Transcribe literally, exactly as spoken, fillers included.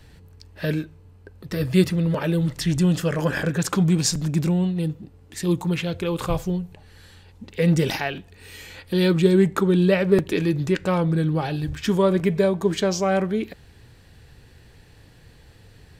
هل تأذيتوا من المعلم وتريدون تفرغون حركتكم بيه بس تقدرون يسوي لكم مشاكل أو تخافون؟ عندي الحل. اليوم جايبينكم لعبة الانتقام من المعلم. شوفوا هذا قدامكم شو صاير بي.